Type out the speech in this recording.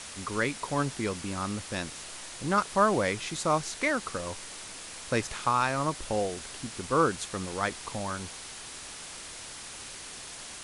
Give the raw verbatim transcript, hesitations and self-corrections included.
a great cornfield beyond the fence, and not far away she saw a scarecrow placed high on a pole to keep the birds from the ripe corn.